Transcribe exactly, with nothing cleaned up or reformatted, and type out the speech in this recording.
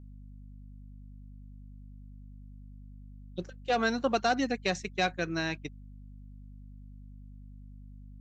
मतलब क्या, मैंने तो बता दिया था कैसे क्या करना है कि